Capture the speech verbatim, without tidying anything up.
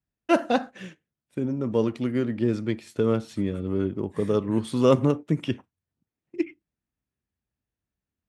Senin de Balıklıgöl'ü gezmek istemezsin yani, böyle o kadar ruhsuz anlattın ki.